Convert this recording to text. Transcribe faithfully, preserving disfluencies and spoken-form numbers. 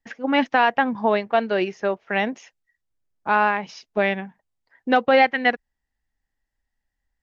Es que como yo estaba tan joven cuando hizo Friends, ay, bueno, no podía tener